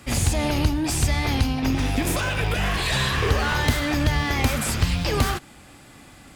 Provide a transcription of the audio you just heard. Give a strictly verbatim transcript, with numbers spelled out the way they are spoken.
Same, same. You find me back.